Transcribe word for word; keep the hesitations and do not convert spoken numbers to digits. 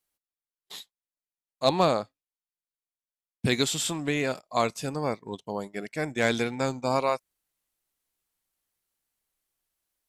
Ama Pegasus'un bir artı yanı var unutmaman gereken. Diğerlerinden daha rahat.